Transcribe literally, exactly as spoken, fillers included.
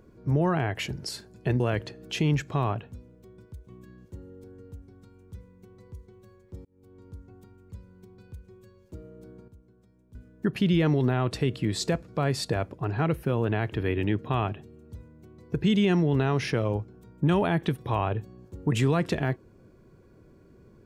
More Actions, and select Change Pod. Your P D M will now take you step by step on how to fill and activate a new pod. The P D M will now show, No active pod. Would you like to act